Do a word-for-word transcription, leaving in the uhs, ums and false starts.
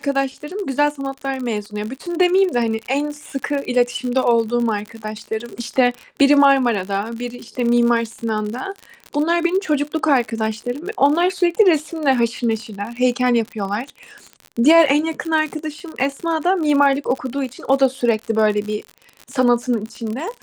arkadaşlarım güzel sanatlar mezunu. Ya bütün demeyeyim de hani en sıkı iletişimde olduğum arkadaşlarım. İşte biri Marmara'da, biri işte Mimar Sinan'da. Bunlar benim çocukluk arkadaşlarım. Onlar sürekli resimle haşır neşirler, heykel yapıyorlar. Diğer en yakın arkadaşım Esma da mimarlık okuduğu için o da sürekli böyle bir sanatın içinde.